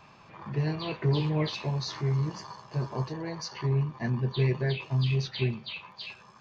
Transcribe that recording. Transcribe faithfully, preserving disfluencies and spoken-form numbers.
There were two modes of screens: the authoring screen and the playback-only screen.